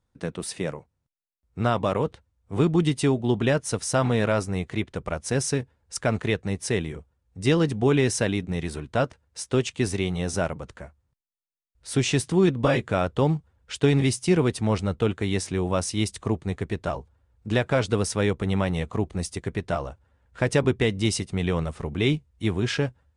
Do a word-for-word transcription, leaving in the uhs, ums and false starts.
эту сферу. Наоборот, вы будете углубляться в самые разные криптопроцессы с конкретной целью – делать более солидный результат с точки зрения заработка. Существует байка о том, что инвестировать можно только если у вас есть крупный капитал. Для каждого свое понимание крупности капитала, хотя бы пять-десять миллионов рублей и выше,